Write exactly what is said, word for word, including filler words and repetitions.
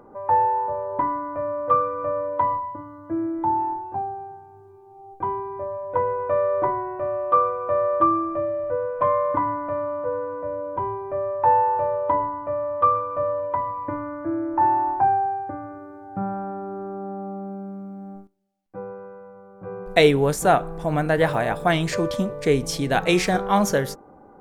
Hey, what's up， 朋友们大家好呀，欢迎收听这一期的 Asian Answers。